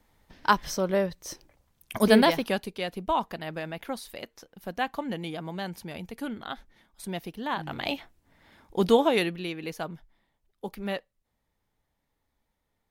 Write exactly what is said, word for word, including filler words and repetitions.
Absolut. Och den där fick jag tycka jag tillbaka när jag började med CrossFit. För där kom det nya moment som jag inte kunde. Och som jag fick lära mm. mig. Och då har ju det blivit liksom... Och med